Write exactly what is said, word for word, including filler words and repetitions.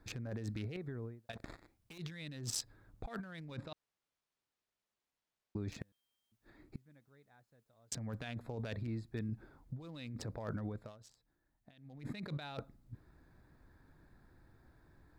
that is behaviorally, that Adrian is partnering with us solution. He's been a great asset to us, and we're thankful that he's been willing to partner with us. And when we think about